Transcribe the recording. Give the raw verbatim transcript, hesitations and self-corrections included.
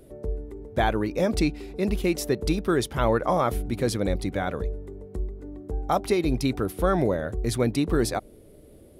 Battery empty indicates that Deeper is powered off because of an empty battery. Updating Deeper firmware is when Deeper is